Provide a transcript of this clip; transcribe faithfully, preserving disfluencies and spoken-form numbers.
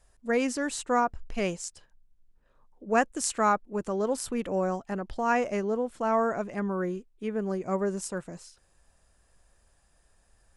Razor strop paste. Wet the strop with a little sweet oil and apply a little flour of emery evenly over the surface.